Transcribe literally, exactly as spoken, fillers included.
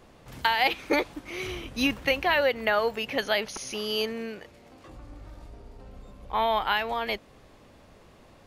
I you'd think I would know because I've seen. Oh, I wanted.